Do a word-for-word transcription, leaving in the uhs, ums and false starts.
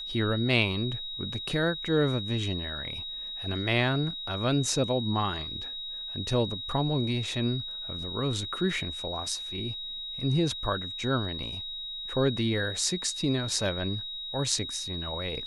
he remained with the character of a visionary and a man of unsettled mind until the promulgation of the Rosicrucian philosophy in his part of Germany toward the year sixteen oh seven or sixteen oh eight.